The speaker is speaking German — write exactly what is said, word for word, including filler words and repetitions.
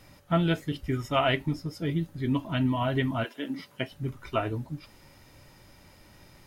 Anlässlich dieses Ereignisses erhielten sie noch einmal dem Alter entsprechende Bekleidung und Schmuck.